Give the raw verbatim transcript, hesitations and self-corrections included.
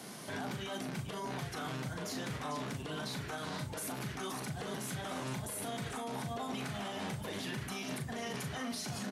نباید میومدم من چرا این نشدم صف دختر و سرم آستان خواه میکنه فکر دیدنت امشب